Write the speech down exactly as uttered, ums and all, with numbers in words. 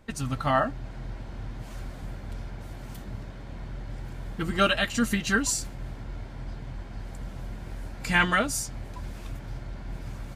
of the car. If we go to extra features, cameras,